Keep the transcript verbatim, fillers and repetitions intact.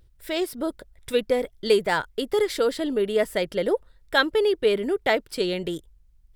Facebook, Twitter లేదా ఇతర social media సైట్లలో company పేరును టైప్ చేయండి.